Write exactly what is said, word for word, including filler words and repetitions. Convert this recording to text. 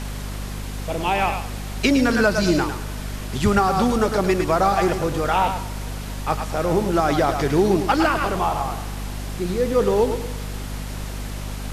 फरमाया इन्नल्लज़ीना युनादूनका मिन वराइल हुजुरात अक्सरुहुम ला याकिलून। अल्लाह फरमा रहा है कि ये जो लोग